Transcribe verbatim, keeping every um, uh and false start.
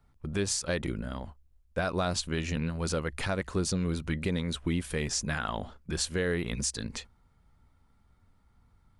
But this I do know. That last vision was of a cataclysm whose beginnings we face now, this very instant.